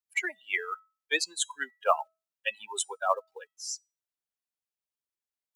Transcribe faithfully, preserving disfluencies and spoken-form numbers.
After a year, business grew dull, and he was without a place.